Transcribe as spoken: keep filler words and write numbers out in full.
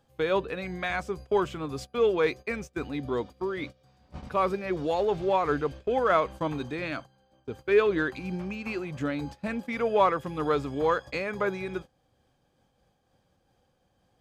failed and a massive portion of the spillway instantly broke free, causing a wall of water to pour out from the dam. The failure immediately drained ten feet of water from the reservoir, and by the end of